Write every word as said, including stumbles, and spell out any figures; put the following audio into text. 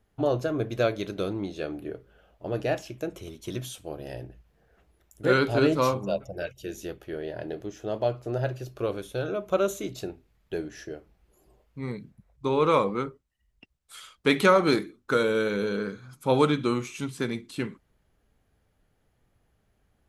alacağım ve bir daha geri dönmeyeceğim diyor. Ama gerçekten tehlikeli bir spor yani. Ve Evet para evet için abi. zaten herkes yapıyor yani. Bu şuna baktığında herkes profesyonel ve parası için dövüşüyor. Hı, doğru abi. Peki abi eee, favori dövüşçün senin kim?